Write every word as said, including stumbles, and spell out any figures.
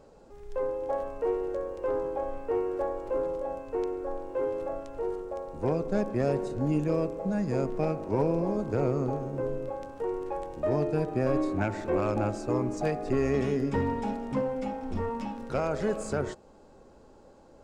Вот опять нелетная погода, вот опять нашла на солнце тень. Кажется, что